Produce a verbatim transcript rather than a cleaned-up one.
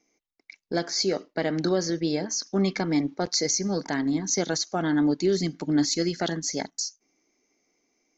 L'acció per ambdues vies únicament pot ser simultània si responen a motius d'impugnació diferenciats.